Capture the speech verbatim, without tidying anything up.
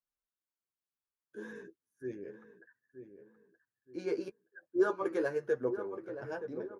Sí. Y y porque la gente bloquea, porque ajá, dime.